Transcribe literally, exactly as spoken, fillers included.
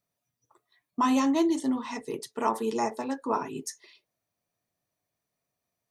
Mae angen iddyn nhw hefyd brofi lefel y gwaed